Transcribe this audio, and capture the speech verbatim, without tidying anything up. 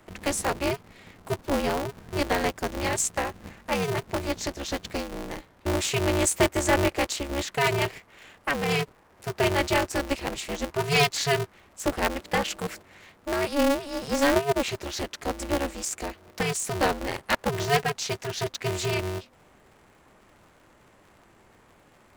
Troszkę sobie kupują niedaleko od miasta, a jednak powietrze troszeczkę inne. Musimy niestety zamykać się w mieszkaniach, a my tutaj na działce oddychamy świeżym powietrzem, słuchamy ptaszków, no i, i, i zalejemy się troszeczkę od zbiorowiska. To jest cudowne, a pogrzebać się troszeczkę w ziemi.